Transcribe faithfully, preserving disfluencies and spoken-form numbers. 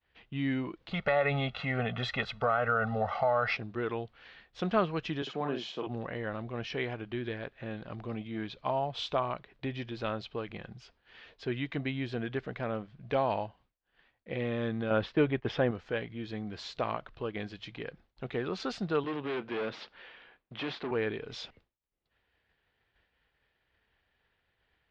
You keep adding E Q and it just gets brighter and more harsh and brittle. Sometimes what you just want is just a little more air, and I'm going to show you how to do that, and I'm going to use all stock DigiDesigns plugins. So you can be using a different kind of D A W and uh, still get the same effect using the stock plugins that you get. Okay, let's listen to a little bit of this just the way it is.